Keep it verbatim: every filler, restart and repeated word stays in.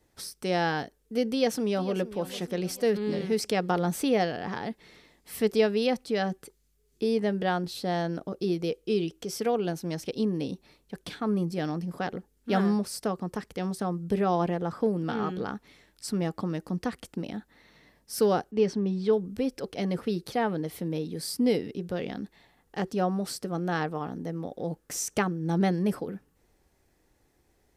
Det, det är det som jag det håller som på jag att försöka lista ut mm. nu. Hur ska jag balansera det här? För att jag vet ju att i den branschen och i det yrkesrollen som jag ska in i, jag kan inte göra någonting själv. Jag Nej. måste ha kontakt. Jag måste ha en bra relation med mm. alla som jag kommer i kontakt med. Så det som är jobbigt och energikrävande för mig just nu i början, att jag måste vara närvarande och skanna människor.